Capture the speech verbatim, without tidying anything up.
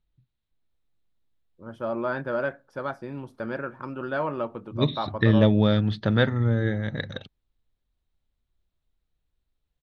ما شاء الله، انت بقالك سبع سنين مستمر الحمد لله، ولا كنت بتقطع بص فترات؟ لو مستمر